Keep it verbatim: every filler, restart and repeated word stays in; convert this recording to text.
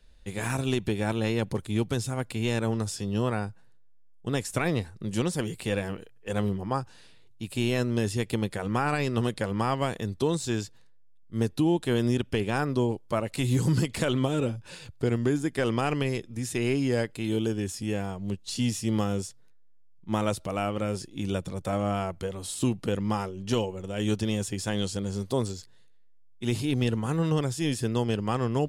pegarle y pegarle a ella porque yo pensaba que ella era una señora, una extraña. Yo no sabía que era, era mi mamá y que ella me decía que me calmara y no me calmaba. Entonces me tuvo que venir pegando para que yo me calmara. Pero en vez de calmarme, dice ella que yo le decía muchísimas malas palabras y la trataba pero súper mal. Yo, ¿verdad? Yo tenía seis años en ese entonces. Y le dije, ¿mi hermano no era así? Dice, no, mi hermano no,